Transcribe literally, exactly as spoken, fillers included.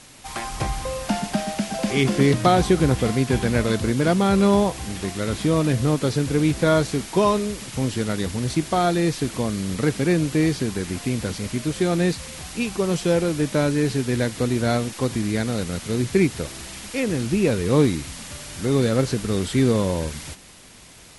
Este espacio que nos permite tener de primera mano declaraciones, notas, entrevistas con funcionarios municipales, con referentes de distintas instituciones y conocer detalles de la actualidad cotidiana de nuestro distrito. En el día de hoy, luego de haberse producido